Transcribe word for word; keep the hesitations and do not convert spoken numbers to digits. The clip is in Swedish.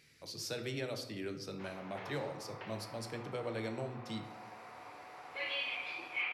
alltså servera styrelsen med material, så att man, man ska inte behöva lägga någon tid